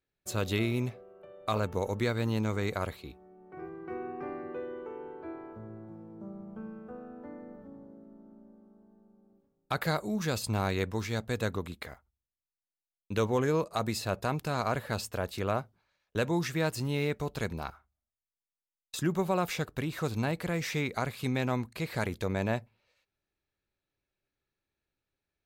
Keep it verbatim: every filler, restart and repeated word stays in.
Sa dejín alebo objavenie novej archy. Aká úžasná je Božia pedagogika. Dovolil, aby sa tamtá archa stratila, lebo už viac nie je potrebná. Sľubovala však príchod najkrajšej archy menom Kecharitomene,